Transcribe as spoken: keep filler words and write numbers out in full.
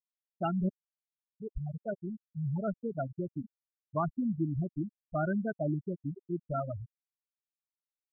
चांदोड हे भारतातील महाराष्ट्र राज्यातील वाशिम जिल्ह्यातील कारंजा तालुक्यातील एक गाव आहे.